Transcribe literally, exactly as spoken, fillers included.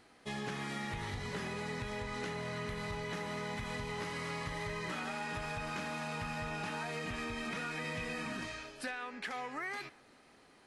Down Corridor.